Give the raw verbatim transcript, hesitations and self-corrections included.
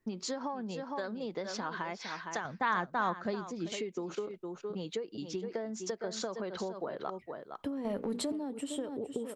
你之后你等你的小孩长大到可以自己去读书，你就已经跟这个社会脱轨了。对，我真的就是我我